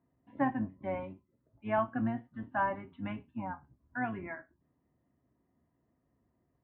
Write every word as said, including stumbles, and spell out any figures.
The seventh day, the alchemists decided to make camp earlier.